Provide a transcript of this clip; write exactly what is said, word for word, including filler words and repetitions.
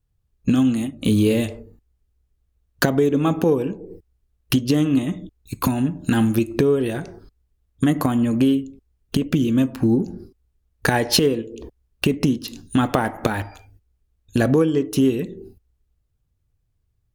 nonge iye. Kabedo mapol gijenge i kom nam Victoria me konyogi ki pii me pur kacel ki tic mapatpat. Labole tye